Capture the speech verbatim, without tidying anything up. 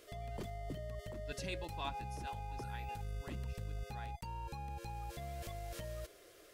The tablecloth itself is either fringed with dried